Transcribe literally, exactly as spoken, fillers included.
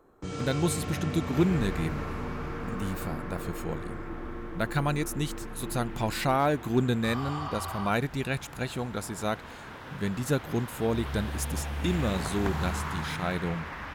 Und dann muss es bestimmte Gründe geben, die dafür vorliegen. Da kann man jetzt nicht sozusagen pauschal Gründe nennen, das vermeidet die Rechtsprechung, dass sie sagt, wenn dieser Grund vorliegt, dann ist es immer so, dass die Scheidung